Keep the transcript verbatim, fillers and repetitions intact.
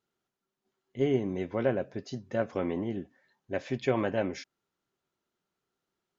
Eh! mais voilà la petite d'Avremesnil, la future madame Ch...